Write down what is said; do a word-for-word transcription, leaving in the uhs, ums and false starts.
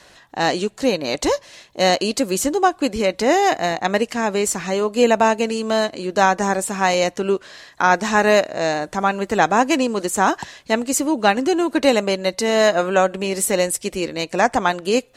යුක්‍රේනයට ඊට විසඳුමක් විදිහට ඇමරිකාවේ සහයෝගය ලබා ගැනීම යුද ආධාර සහාය ඇතුළු ආධාර තමන් වෙත ලබා ගැනීම උදෙසා යම් කිසි වූ ගනුදෙනුවකට එළඹෙන්නට ව්ලාඩිමීර් සෙලෙන්ස්කි තීරණය කළා. තමන්ගේ